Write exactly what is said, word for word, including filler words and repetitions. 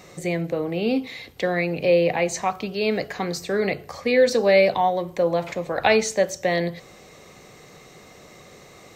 Zamboni during a ice hockey game. It comes through and it clears away all of the leftover ice that's been